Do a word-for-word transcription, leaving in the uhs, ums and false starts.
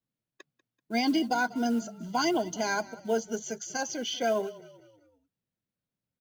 Randy Bachman's Vinyl Tap was the successor show